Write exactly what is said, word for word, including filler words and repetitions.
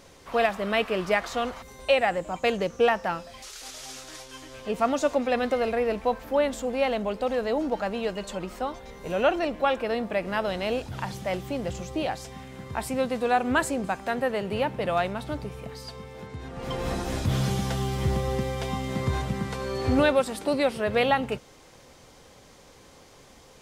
Fue las de Michael Jackson, era de papel de plata. El famoso complemento del rey del pop fue en su día el envoltorio de un bocadillo de chorizo, el olor del cual quedó impregnado en él hasta el fin de sus días. Ha sido el titular más impactante del día, pero hay más noticias. Nuevos estudios revelan que